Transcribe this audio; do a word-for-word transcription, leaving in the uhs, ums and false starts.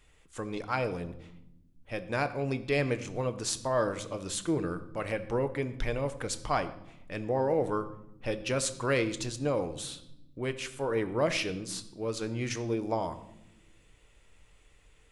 from the island had not only damaged one of the spars of the schooner, but had broken Panofka's pipe, and moreover had just grazed his nose, which for a Russian's was unusually long.